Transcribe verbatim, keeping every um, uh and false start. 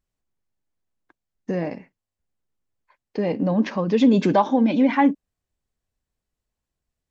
对对，浓稠就是你煮到后面，因为它